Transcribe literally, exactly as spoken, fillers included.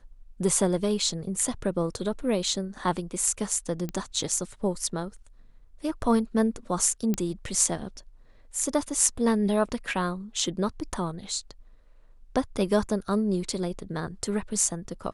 the salivation inseparable to the operation having disgusted the Duchess of Portsmouth, the appointment was indeed preserved, so that the splendour of the crown should not be tarnished, but they got an unmutilated man to represent the court.